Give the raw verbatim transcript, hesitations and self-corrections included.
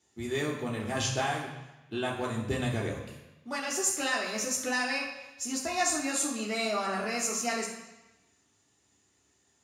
Video con el hashtag La Cuarentena Karaoke. Bueno, eso es clave, eso es clave. Si usted ya subió su video a las redes sociales,